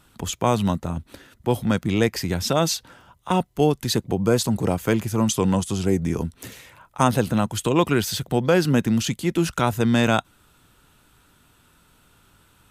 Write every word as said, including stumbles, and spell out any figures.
αποσπάσματα που έχουμε επιλέξει για σας από τις εκπομπές των Κουραφέλκυθρων στο Νόστος Radio. Αν θέλετε να ακούσετε ολόκληρες τις εκπομπές με τη μουσική τους κάθε μέρα